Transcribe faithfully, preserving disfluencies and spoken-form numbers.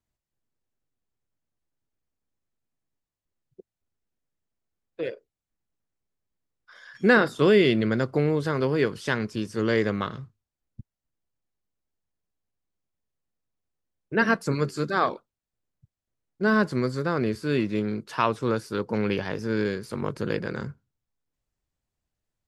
对，那所以你们的公路上都会有相机之类的吗？那他怎么知道？那他怎么知道你是已经超出了十公里还是什么之类的呢？